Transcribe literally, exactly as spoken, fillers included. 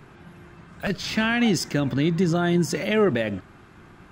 A Chinese company designs airbag.